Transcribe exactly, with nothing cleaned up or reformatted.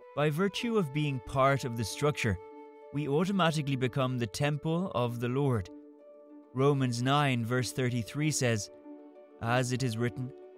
By virtue of being part of the structure, we automatically become the temple of the Lord. Romans nine verse thirty-three says, "As it is written,